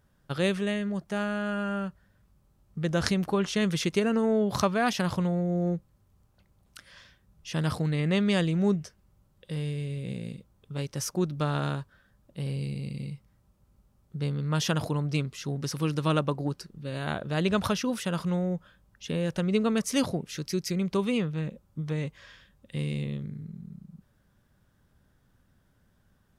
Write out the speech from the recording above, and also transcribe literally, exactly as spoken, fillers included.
ערב להם אותה בדרכים כלשהם, ושתהיה לנו חוויה שאנחנו, שאנחנו נהנה מהלימוד אה, וההתעסקות ב, אה, במה שאנחנו לומדים, שהוא בסופו של דבר לבגרות. והיה, והיה לי גם חשוב שאנחנו, שהתלמידים גם יצליחו, שיוציאו ציונים טובים, ו... ו אה,